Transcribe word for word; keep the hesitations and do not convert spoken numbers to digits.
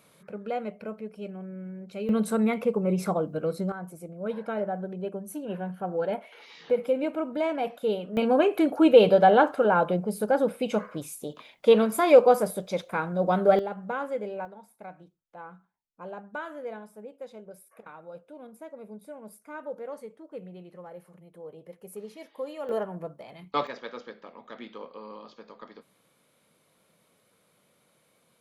Il problema è proprio che non, cioè io non so neanche come risolverlo, se no, anzi, se mi vuoi aiutare dandomi dei consigli mi fai un favore, perché il mio problema è che nel momento in cui vedo dall'altro lato, in questo caso ufficio acquisti, che non sa io cosa sto cercando, quando è la base della nostra ditta, alla base della nostra ditta c'è lo scavo e tu non sai come funziona uno scavo, però sei tu che mi devi trovare i fornitori, perché se li cerco io allora non va bene. Ok, aspetta, aspetta, ho capito, uh, aspetta, ho capito.